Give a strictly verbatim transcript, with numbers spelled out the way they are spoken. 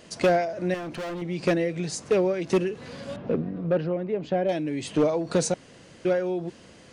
کە نەیانتوانی بیکەنە یەکلیستەوە ئیتر بەرژەوەندی ئەم شارەیان نەویستووە ئەو کەسە دوایەوە